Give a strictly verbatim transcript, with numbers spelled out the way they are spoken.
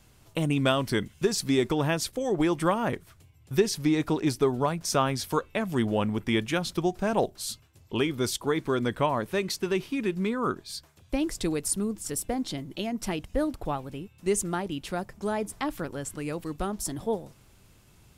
Any mountain. This vehicle has four-wheel drive. This vehicle is the right size for everyone with the adjustable pedals. Leave the scraper in the car thanks to the heated mirrors. Thanks to its smooth suspension and tight build quality, this mighty truck glides effortlessly over bumps and holes.